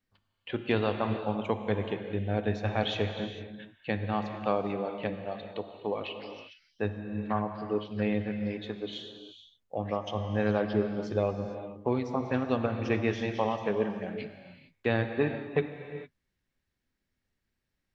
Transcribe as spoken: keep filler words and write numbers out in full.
Türkiye zaten bu konuda çok bereketli. Neredeyse her şehrin kendine has bir tarihi var, kendine has bir dokusu var. İşte ne yapılır, ne yenir, ne içilir. Ondan sonra nereler görülmesi lazım. O insan sevmez ama ben müze gezmeyi falan severim yani. Genellikle tek